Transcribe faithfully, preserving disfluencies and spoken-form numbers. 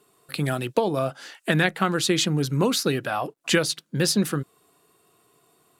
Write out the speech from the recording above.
working on Ebola, and that conversation was mostly about just misinformation.